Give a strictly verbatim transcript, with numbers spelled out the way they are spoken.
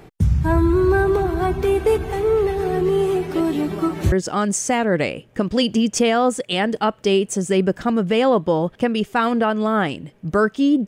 On Saturday. Complete details and updates as they become available can be found online. Berkey